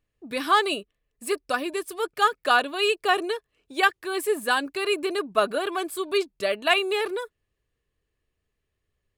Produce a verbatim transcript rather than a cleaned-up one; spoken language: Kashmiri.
بہانٕے ز تۄہہ دِژوٕ کانٛہہ کاروٲیی کرنہٕ یا کٲنٛسہ زانٛکٲری دنہٕ بغٲر منصوبٕچ ڈیڈ لاین نیرنہٕ۔